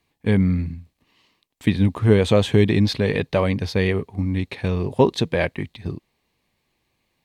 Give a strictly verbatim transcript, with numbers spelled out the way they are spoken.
Øhm, fordi nu hører jeg så også høre et indslag, at der var en, der sagde, at hun ikke havde råd til bæredygtighed.